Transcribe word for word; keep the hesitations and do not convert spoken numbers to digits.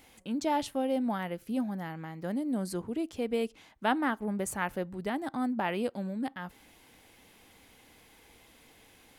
این جشنواره معرفی هنرمندان نوظهور کبک و مقرون به صرفه بودن آن برای عموم افراد